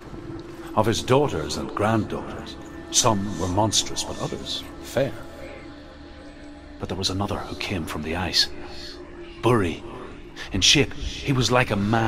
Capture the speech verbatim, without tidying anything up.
Of his daughters and granddaughters, some were monstrous, but others fair. But there was another who came from the ice. Buri. In shape, he was like a man.